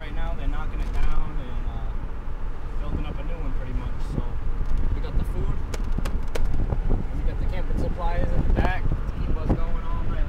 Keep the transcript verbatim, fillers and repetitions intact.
Right now they're knocking it down and uh, building up a new one pretty much. So we got the food, and we got the camping supplies in the back to keep us going all night.